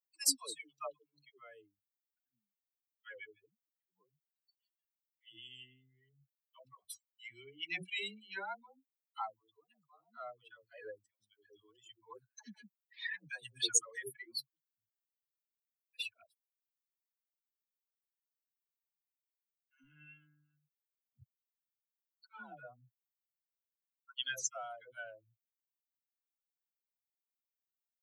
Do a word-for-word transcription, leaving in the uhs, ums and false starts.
Esse possível está todo mundo que vai, vai beber. E então pronto. E, e refri e água. Água, né? Claro. Água já vai lá, tem uns bebedores de boa. A gente deixa só o refri. Fechado. Hum. Cara. Aniversário, é.